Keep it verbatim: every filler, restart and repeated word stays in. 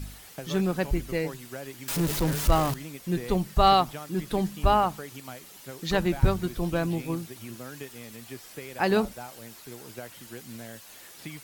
Je me répétais, ne tombe pas, ne tombe pas, ne tombe pas. J'avais peur de tomber amoureux. Alors,